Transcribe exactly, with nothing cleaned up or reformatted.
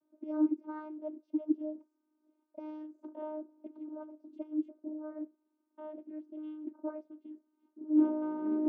The only time that it changes is uh, if you wanted to change the chord out of your singing the chorus, which is no.